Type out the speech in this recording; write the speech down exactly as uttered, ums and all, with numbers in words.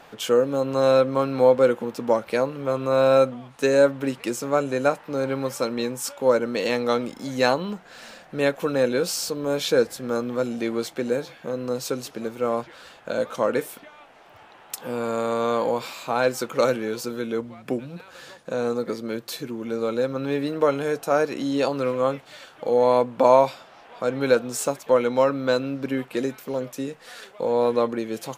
selv, men uh, man må bare komme tilbake igjen. Men uh, det blir ikke så veldig lett når motstanderen min skårer med en gang igjen med Cornelius, som ser ut som en veldig god spiller, en sølvspiller fra uh, Cardiff. Uh, og her så klarer vi jo selvfølgelig å bomme, uh, noe som er utrolig dårlig. Men vi vinner ballen høyt her i andre omgang, og Ba har muligheten til å sette ballen i mål, men bruker litt for lang tid, og da blir vi taklet